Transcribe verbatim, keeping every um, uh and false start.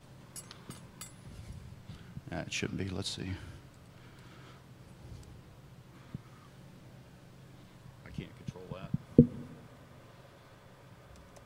Yeah, it shouldn't be. Let's see. I can't control that.